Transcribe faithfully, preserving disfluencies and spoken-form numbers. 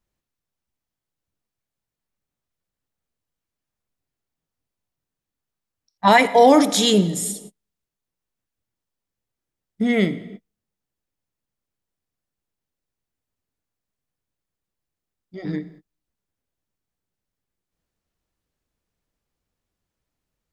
Ay, Origins. Hmm. Hı hı.